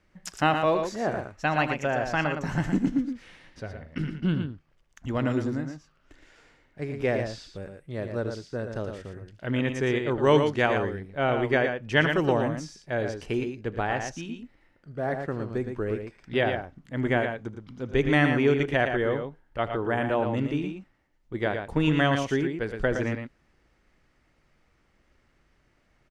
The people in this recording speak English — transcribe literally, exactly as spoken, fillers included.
Huh, folks? Yeah. Sound, Sound like, like it's a sign of the time. Sorry. You want to know who's in this? I could guess, but yeah, yeah let us uh, tell us shorter. I mean, it's a, a rogues gallery. Uh, we got Jennifer Lawrence as Kate Dibiasky. Back from a big break. Yeah. And we got the, the big man Leo DiCaprio, Doctor Randall Mindy. We got Queen Meryl Streep as President